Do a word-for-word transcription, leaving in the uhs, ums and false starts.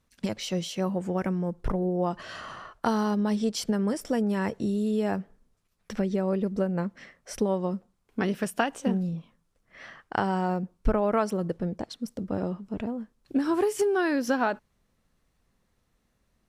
якщо ще говоримо про а, магічне мислення і твоє улюблене слово. Маніфестація? Ні. А, про розлади, пам'ятаєш, ми з тобою говорили? Не говори зі мною загад.